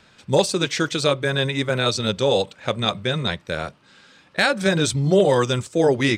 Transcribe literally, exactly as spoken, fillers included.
Most of the churches I've been in, even as an adult, have not been like that. Advent is more than four weeks.